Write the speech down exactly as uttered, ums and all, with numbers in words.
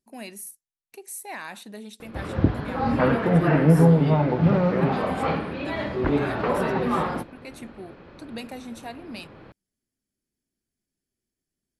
com eles. O que que você acha da gente tentar, tipo, criar uma roda de amizade onde a gente conta é, com essas pessoas? Porque, tipo, tudo bem que a gente alimenta.